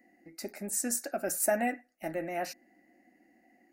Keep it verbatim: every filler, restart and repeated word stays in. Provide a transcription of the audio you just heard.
to consist of a Senate and a National